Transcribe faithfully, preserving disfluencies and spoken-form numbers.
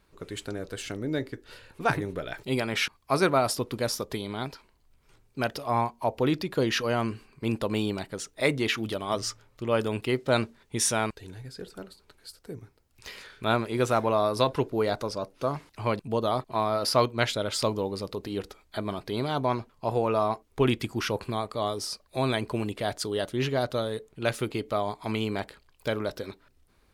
Isten éltessen mindenkit. Vágjunk bele. Igen, és azért választottuk ezt a témát, mert a, a politika is olyan, mint a mémek. Ez egy és ugyanaz tulajdonképpen, hiszen... Tényleg ezért választottuk ezt a témát? Nem, igazából az apropóját az adta, hogy Boda a szak, mesteres szakdolgozatot írt ebben a témában, ahol a politikusoknak az online kommunikációját vizsgálta, legfőképpen a, a mémek területén.